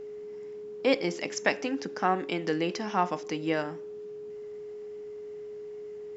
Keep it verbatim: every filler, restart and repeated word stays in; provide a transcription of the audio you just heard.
It is expecting to come in the later half of the year